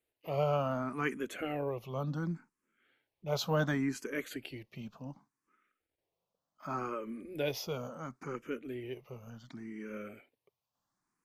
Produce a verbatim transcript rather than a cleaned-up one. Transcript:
uh, like the Tower of London. That's where they used to execute people. Um, that's a, a perfectly, perfectly uh,